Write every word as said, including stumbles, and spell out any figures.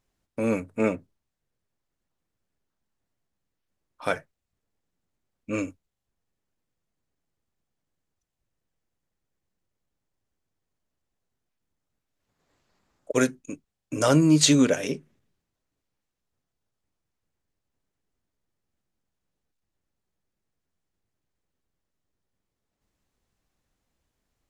うん、うん。はい。うん。これ、何日ぐらい？